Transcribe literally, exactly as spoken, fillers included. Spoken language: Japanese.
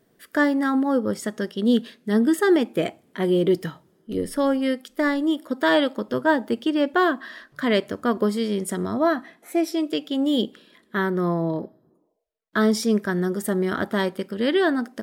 不快な思いをした時に慰めてあげるという、そういう期待に応えることができれば、彼とかご主人様は精神的に、あの、安心感、慰めを与えてくれるあなた